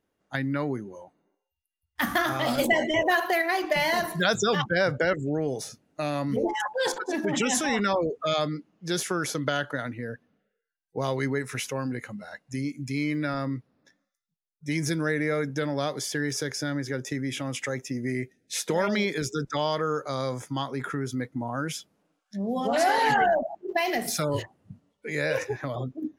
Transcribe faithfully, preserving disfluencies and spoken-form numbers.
I know we will. Uh, Is that Bev out there? Hi, Bev. That's how Bev, Bev rules. Um, but just so you know, um, just for some background here, while we wait for Storm to come back, De- Dean, um, Dean's in radio, done a lot with Sirius X M. He's got a T V show on Strike T V. Stormy right. is the daughter of Motley Crue's Mick Mars. Whoa, famous. So, yeah, well,